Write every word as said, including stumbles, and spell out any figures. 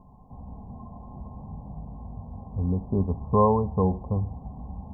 And make sure the throw is open.